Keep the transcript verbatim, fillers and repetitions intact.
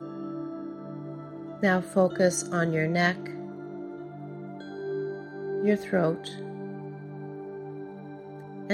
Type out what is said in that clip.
Now focus on your neck, your throat,